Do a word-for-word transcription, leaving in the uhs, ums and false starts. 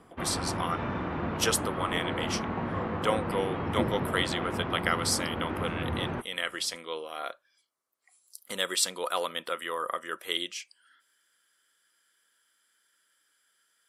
focuses on just the one animation. Don't go don't go crazy with it. Like I was saying, don't put it in in every single uh, in every single element of your of your page.